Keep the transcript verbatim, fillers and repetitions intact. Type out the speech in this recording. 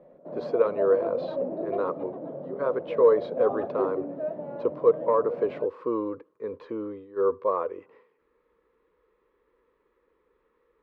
to sit on your ass and not move. You have a choice every time to put artificial food into your body.